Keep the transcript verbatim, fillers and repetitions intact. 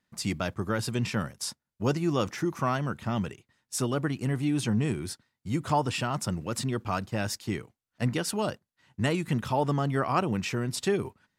To you by Progressive Insurance. Whether you love true crime or comedy, celebrity interviews or news, you call the shots on what's in your podcast queue. And guess what? Now you can call them on your auto insurance too